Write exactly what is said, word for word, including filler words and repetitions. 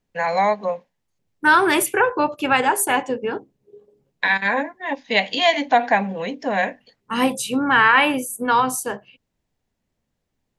Na logo? Não, nem se preocupe que vai dar certo, viu? Ah, minha filha. E ele toca muito, é? Ai, demais! Nossa,